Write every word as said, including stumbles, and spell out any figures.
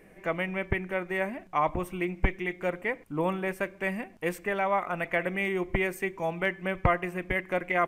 Comment में pin कर दिया है, आप उस लिंक पे क्लिक करके लोन ले सकते हैं। इसके अलावा अनअकैडमी यूपीएससी कॉम्बैट में पार्टिसिपेट करके आप